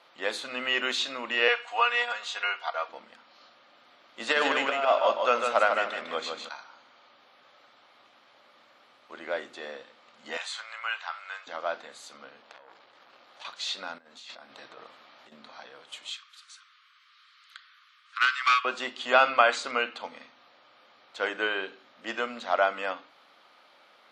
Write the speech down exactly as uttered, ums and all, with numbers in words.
예수님이 이루신 우리의 구원의 현실을 바라보며 이제 우리가 어떤 사람이 된 것인가? 우리가 이제 예수님을 닮는 자가 됐음을 더욱 확신하는 시간 되도록 인도하여 주시옵소서. 하나님 아버지, 귀한 말씀을 통해 저희들 믿음 자라며